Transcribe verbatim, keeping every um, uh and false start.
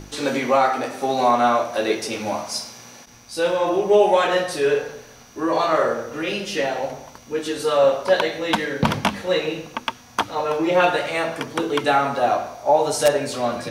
It's going to be rocking it full on out at eighteen watts. So uh, we'll roll right into it. We're on our green channel, which is uh, technically your clean. Um, and we have the amp completely downed out. All the settings are on.